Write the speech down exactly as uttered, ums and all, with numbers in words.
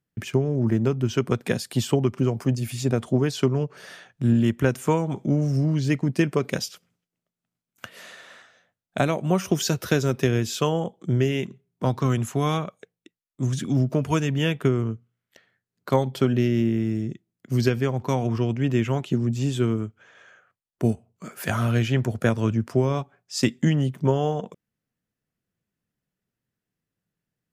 ou les notes de ce podcast, qui sont de plus en plus difficiles à trouver selon les plateformes où vous écoutez le podcast. Alors, moi, je trouve ça très intéressant, mais encore une fois, vous, vous comprenez bien que quand les, vous avez encore aujourd'hui des gens qui vous disent euh, bon, faire un régime pour perdre du poids, c'est uniquement